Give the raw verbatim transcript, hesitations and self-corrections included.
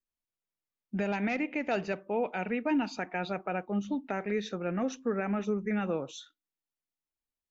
De l'Amèrica i del Japó arriben a sa casa per a consultar-li sobre nous programes d'ordinadors.